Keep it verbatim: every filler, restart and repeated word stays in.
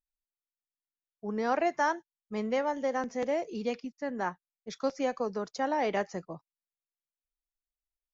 Une horretan, mendebalderantz ere irekitzen da, Eskoziako dortsala eratzeko.